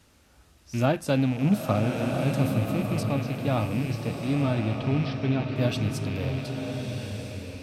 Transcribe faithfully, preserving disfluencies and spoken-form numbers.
Seit seinem Unfall im Alter von fünfundzwanzig Jahren ist der ehemalige Turmspringer querschnittsgelähmt.